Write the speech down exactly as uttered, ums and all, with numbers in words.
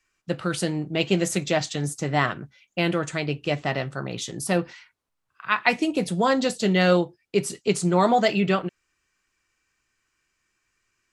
the person making the suggestions to them and or trying to get that information. So I, I think it's one, just to know it's it's normal that you don't